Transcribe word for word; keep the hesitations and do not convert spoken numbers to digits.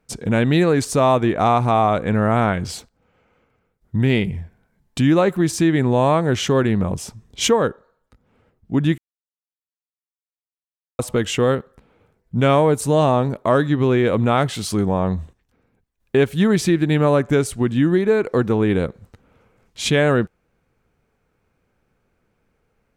and I immediately saw the aha in her eyes. Me. Do you like receiving long or short emails? Short. Would you prospect short? No, it's long, arguably obnoxiously long. If you received an email like this, would you read it or delete it? Shannon